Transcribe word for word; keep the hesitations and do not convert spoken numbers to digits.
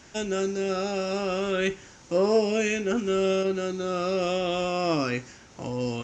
nanai, oi nananai, oi